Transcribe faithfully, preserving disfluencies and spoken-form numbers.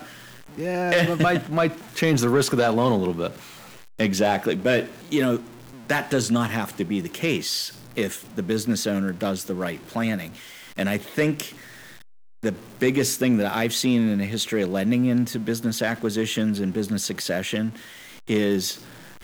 yeah, it might might change the risk of that loan a little bit. Exactly, but you know that does not have to be the case if the business owner does the right planning. And I think the biggest thing that I've seen in the history of lending into business acquisitions and business succession is